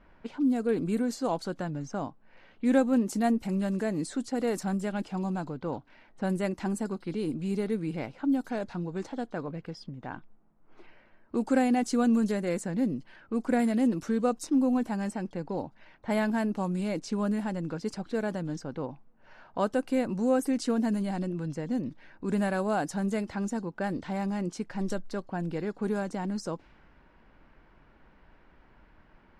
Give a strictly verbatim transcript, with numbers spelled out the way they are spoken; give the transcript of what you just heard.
협력을 미룰 수 없었다면서 유럽은 지난 백 년간 수차례 전쟁을 경험하고도 전쟁 당사국끼리 미래를 위해 협력할 방법을 찾았다고 밝혔습니다. 우크라이나 지원 문제에 대해서는 우크라이나는 불법 침공을 당한 상태고 다양한 범위의 지원을 하는 것이 적절하다면서도 어떻게 무엇을 지원하느냐 하는 문제는 우리나라와 전쟁 당사국 간 다양한 직간접적 관계를 고려하지 않을 수 없다.